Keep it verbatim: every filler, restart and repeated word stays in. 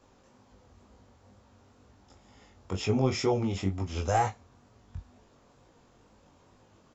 почему еще умничать будешь да